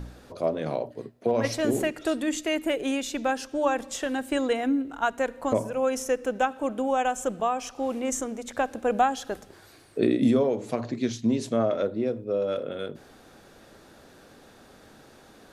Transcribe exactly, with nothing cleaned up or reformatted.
Kanë hapur. Po me qenë se këto dy shtete i ishi bashkuar që në fillim, atër konsideroj se të dakorduara së bashku nisën diçka të përbashkët? Jo, faktikisht nisma rrjedh